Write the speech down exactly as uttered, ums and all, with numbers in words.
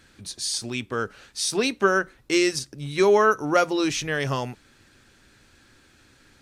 Sleeper. Sleeper is your revolutionary home.